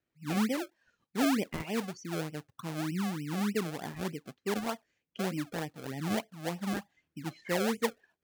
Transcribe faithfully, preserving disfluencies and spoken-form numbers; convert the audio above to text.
مندل، واللي أعادوا صياغة قوانين مندل وأعادوا تطويرها كانوا ثلاث علماء وهم ديفريز